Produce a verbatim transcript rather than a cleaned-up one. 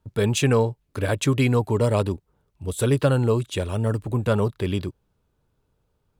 పెన్షనో, గ్రాట్యుటీనో కూడా రాదు. ముసలితనంలో ఎలా నడుపుకుంటానో తెలీదు.